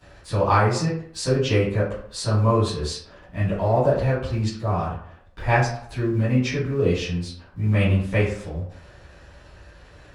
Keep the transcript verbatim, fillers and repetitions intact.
So Isaac, so Jacob, so Moses, and all that have pleased God, passed through many tribulations, remaining faithful.